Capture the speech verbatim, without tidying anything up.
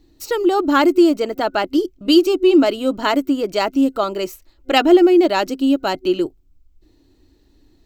రాష్ట్రంలో Bharatiya Janata party, BJP మరియు భారతీయ జాతీయ కాంగ్రెస్ ప్రబలమైన రాజకీయ పార్టీలు.